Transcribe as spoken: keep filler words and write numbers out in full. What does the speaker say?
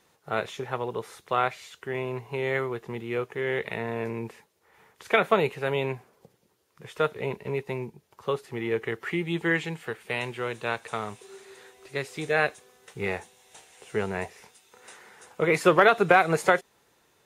Uh, it should have a little splash screen here with mediocre, and it's kind of funny because, I mean, their stuff ain't anything close to mediocre. Preview version for Fandroid dot com. Do you guys see that? Yeah, it's real nice. Okay, so right off the bat, let's start.